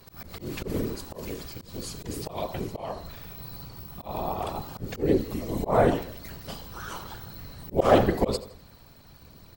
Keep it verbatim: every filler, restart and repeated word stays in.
I came to this project. It was the start and bar uh, touring. Why? Why? Because